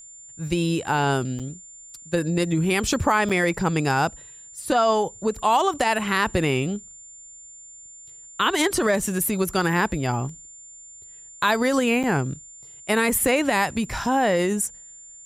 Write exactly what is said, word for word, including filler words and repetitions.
the um, the New Hampshire primary coming up. So with all of that happening, I'm interested to see what's going to happen, y'all. I really am. And I say that because